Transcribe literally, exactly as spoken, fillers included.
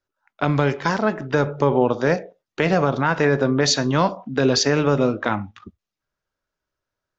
Amb el càrrec de paborde, Pere Bernat era també senyor de la Selva del Camp.